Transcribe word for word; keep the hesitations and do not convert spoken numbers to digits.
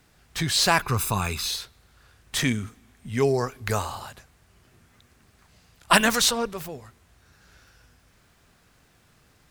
to sacrifice to your God. I never saw it before.